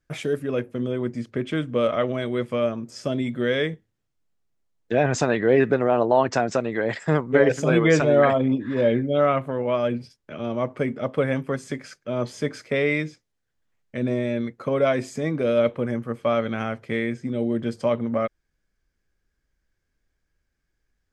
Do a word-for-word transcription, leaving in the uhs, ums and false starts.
Not sure if you're like familiar with these pitchers, but I went with um Sonny Gray. Yeah, Sonny Gray has been around a long time. Sonny Gray, I'm very Yeah, Sonny familiar with Gray's been Sonny Gray. around. He- yeah, he's been around for a while. He's, um, I played. I put him for six uh, six Ks, and then Kodai Senga, I put him for five and a half Ks. You know, we're just talking about